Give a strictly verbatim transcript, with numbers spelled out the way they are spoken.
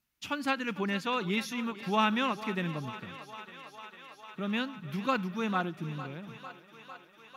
천사들을 보내서 예수님을 구하면 어떻게 되는 겁니까? 그러면 누가 누구의 말을 듣는 거예요?